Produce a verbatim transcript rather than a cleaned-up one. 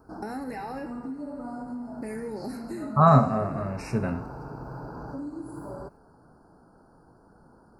嗯，聊深入。嗯嗯嗯，是的。